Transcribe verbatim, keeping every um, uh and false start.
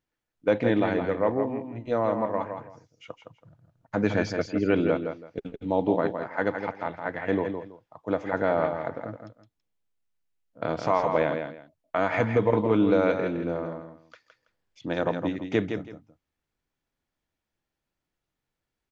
لكن اللي هيجربه هي مرة واحدة بس مش أكتر. محدش هيستسيغ ال- الموضوع، يبقى حاجة بتحط على حاجة حلوة أكلها في حاجة حاجة آه، صعبة يعني. أحب برضو ال ال اسمها إيه يا ربي، الكبدة.